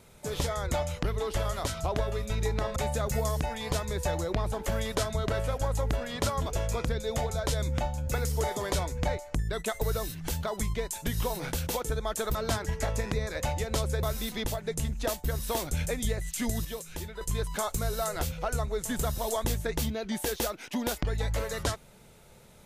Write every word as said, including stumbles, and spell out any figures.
Revolution, uh, what we need in them is a war freedom. We say we want some freedom, we say we want some freedom. Go tell the whole of them, Belly school they going down. Hey, them can't over down, cause we get the gun. Go tell them out to the land, Catendere. You know say I leave it on the King Champion song. And yes, studio, you know the place called Melana. Along with Ziza Power, me say in a session, Junior spray your every day.